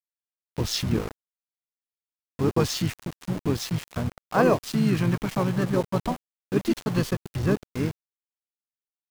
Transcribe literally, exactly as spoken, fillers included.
aussi, euh, aussi foufou, aussi fan. Alors, si je n'ai pas changé d'avis entre temps, le titre de cet épisode est